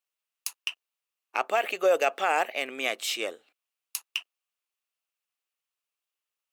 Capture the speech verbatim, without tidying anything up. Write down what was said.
Apar kigoyo gi apar en mia achiel.